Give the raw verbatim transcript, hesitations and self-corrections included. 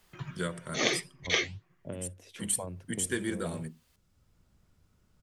Cevap Hermes. Aa, evet, çok Üç, mantıklı üçte bir bu arada. devam et.